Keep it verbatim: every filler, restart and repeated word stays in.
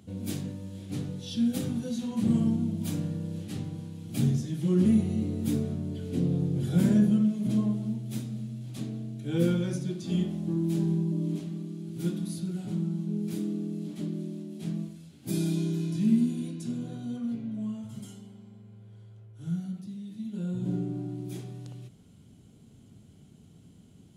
Je vais au vent laisser voler, rêve mouvant. Que reste-t-il de tout cela? Dites-le-moi, un petit village.